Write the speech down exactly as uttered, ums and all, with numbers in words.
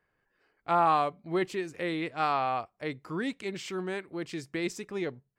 uh, which is a uh, a Greek instrument, which is basically a